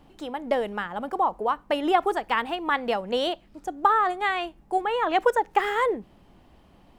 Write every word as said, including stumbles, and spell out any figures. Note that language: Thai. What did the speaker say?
กี้มันเดินมาแล้วมันก็บอกกูว่าไปเรียกผู้จัดการให้มันเดี๋ยวนี้จะบ้าหรือไงกูไม่อยากเรียกผู้จัดการ